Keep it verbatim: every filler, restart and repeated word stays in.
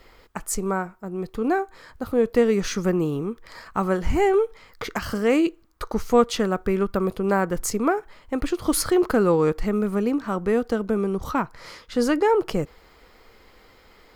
עצימה עד מתונה, אנחנו יותר יושבניים, אבל הם, אחרי תקופות של הפעילות המתונה עד עצימה, הם פשוט חוסכים קלוריות, הם מבלים הרבה יותר במנוחה, שזה גם כן.